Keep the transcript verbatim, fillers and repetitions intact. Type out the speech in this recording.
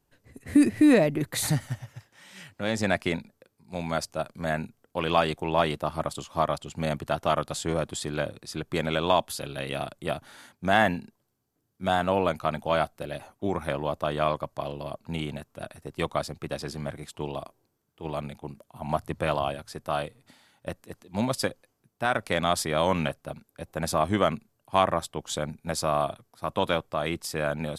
hy- hyödyksi? No ensinnäkin mun mielestä meidän oli laji kuin laji tai harrastus harrastus. Meidän pitää tarjota se hyöty sille, sille pienelle lapselle ja, ja mä en Mä en ollenkaan niin kuin ajattele urheilua tai jalkapalloa niin, että, että jokaisen pitäisi esimerkiksi tulla, tulla niin kuin ammattipelaajaksi. Tai, että, että mun mielestä se tärkein asia on, että, että ne saa hyvän harrastuksen, ne saa, saa toteuttaa itseään, ne